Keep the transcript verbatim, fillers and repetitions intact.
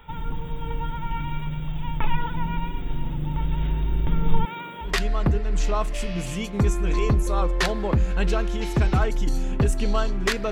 Jemanden im Schlaf zu besiegen ist eine Redensart. Homeboy, ein Junkie ist kein Alki, ist gemein Leber.